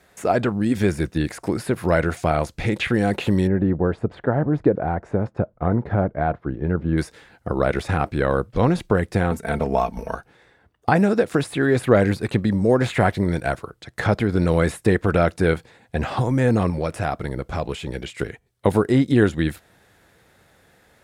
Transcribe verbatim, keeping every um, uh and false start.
Decide to revisit the exclusive Writer Files Patreon community where subscribers get access to uncut ad-free interviews, a writer's happy hour, bonus breakdowns, and a lot more. I know that for serious writers, it can be more distracting than ever to cut through the noise, stay productive, and home in on what's happening in the publishing industry. Over eight years, we've